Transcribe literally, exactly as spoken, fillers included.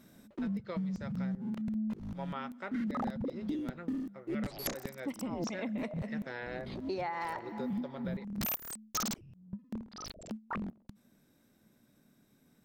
Nanti kalau misalkan mau makan nggak ada apinya gimana? Ngerebus aja nggak bisa, ya kan? Iya. Butuh teman dari